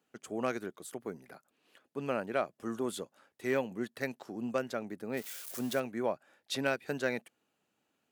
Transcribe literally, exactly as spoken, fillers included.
조언하게 될 것으로 보입니다. 뿐만 아니라 불도저, 대형 물탱크 운반 장비 등의 군장비와 진압 현장의